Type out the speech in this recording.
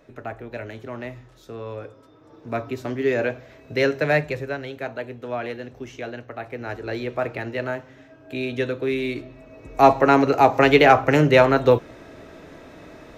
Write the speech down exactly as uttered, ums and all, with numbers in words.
पटाखे वगैरह नहीं चलाने। सो बाकी समझ लो यार, दिल तो वह किसी का नहीं करता कि दिवाली दिन खुशी वाले दिन पटाखे ना चलाइए, पर कहते ना कि जो कोई अपना मतलब अपना जो अपने होंगे उन्होंने दुख